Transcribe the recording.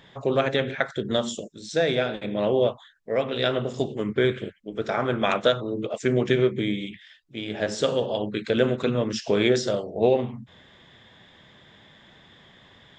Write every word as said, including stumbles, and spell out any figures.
كل واحد يعمل حاجته بنفسه ازاي يعني؟ ما هو الراجل يعني بيخرج من بيته وبيتعامل مع ده، وبيبقى في مدير بي بيهزقه او بيكلمه كلمه مش كويسه، وهو